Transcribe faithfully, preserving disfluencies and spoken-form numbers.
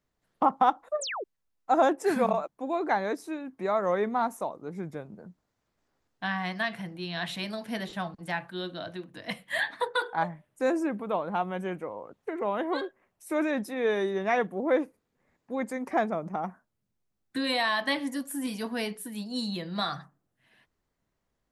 呃，这种不过感觉是比较容易骂嫂子，是真的。哎，那肯定啊，谁能配得上我们家哥哥，对不对？哎，真是不懂他们这种这种又说这句，人家也不会不会真看上他。对呀，但是就自己就会自己意淫嘛。